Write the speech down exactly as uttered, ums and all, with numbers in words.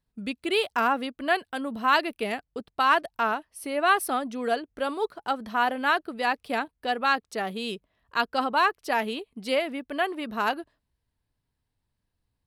बिक्री आ विपणन अनुभागकेँ उत्पाद आ सेवासँ जुड़ल प्रमुख अवधारणाक व्याख्या करबाक चाही आ कहबाक चाही जे विपणन विभाग